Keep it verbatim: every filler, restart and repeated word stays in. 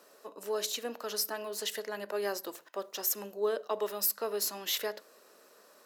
właściwym korzystaniu z zaświetlania pojazdów. Podczas mgły obowiązkowe są światła